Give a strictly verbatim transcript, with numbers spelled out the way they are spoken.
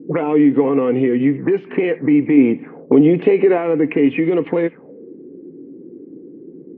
value going on here. You, this can't be beat. When you take it out of the case, you're going to play